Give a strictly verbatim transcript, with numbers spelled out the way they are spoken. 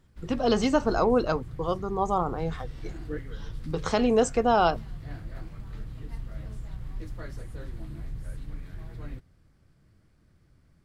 بتبقى لذيذة في الأول قوي بغض النظر عن أي حاجة يعني. بتخلي الناس كده.